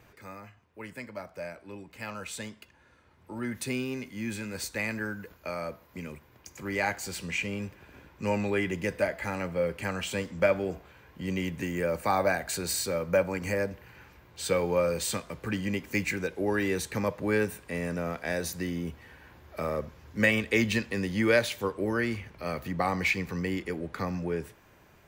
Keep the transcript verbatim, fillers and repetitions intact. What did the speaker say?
Huh? What do you think about that little countersink routine using the standard, uh, you know, three-axis machine? Normally, to get that kind of a countersink bevel, you need the uh, five-axis uh, beveling head. So, uh, some, a pretty unique feature that Ori has come up with, and uh, as the uh, main agent in the U S for Ori, uh, if you buy a machine from me, it will come with